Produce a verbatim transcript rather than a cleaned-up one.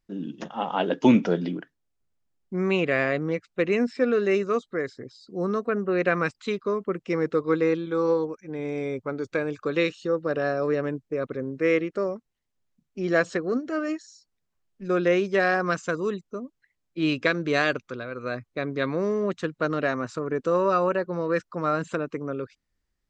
a- al punto del libro. Mira, en mi experiencia lo leí dos veces. Uno cuando era más chico, porque me tocó leerlo en, eh, cuando estaba en el colegio para obviamente aprender y todo. Y la segunda vez lo leí ya más adulto y cambia harto, la verdad. Cambia mucho el panorama, sobre todo ahora como ves cómo avanza la tecnología.